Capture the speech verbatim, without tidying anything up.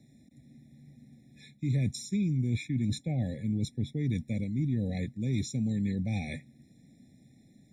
He had seen the shooting star and was persuaded that a meteorite lay somewhere nearby.